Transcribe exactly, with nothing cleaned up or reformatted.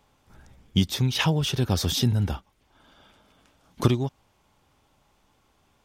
이 층 샤워실에 가서 씻는다. 그리고